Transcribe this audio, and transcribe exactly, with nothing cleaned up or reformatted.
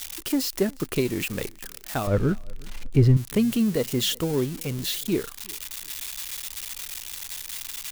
kiss deprecators make, however, is in thinking that his story ends here.